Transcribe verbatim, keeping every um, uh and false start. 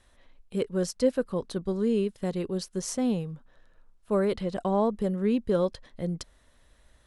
It was difficult to believe that it was the same, for it had all been rebuilt and